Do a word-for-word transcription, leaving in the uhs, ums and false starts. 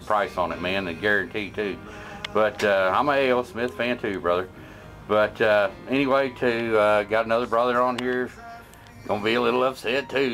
price on it, man, and guarantee too. But uh, I'm a A L Smith fan too, brother. But uh, anyway, too, uh, got another brother on here. Gonna be a little upset too.